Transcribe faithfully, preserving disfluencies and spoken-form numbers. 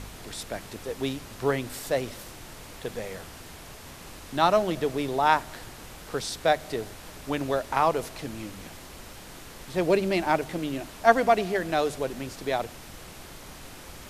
perspective, that we bring faith to bear. Not only do we lack perspective when we're out of communion. You say, what do you mean out of communion? Everybody here knows what it means to be out of